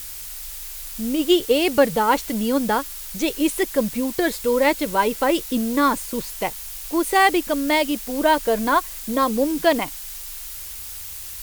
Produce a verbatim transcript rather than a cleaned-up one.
मिगी एह् बर्दाश्त नेईं होंदा जे इस कंप्यूटर स्टोरै च वाई फाई इन्ना सुस्त ऐ। कुसै बी कम्मै गी पूरा करना नामुमकन ऐ।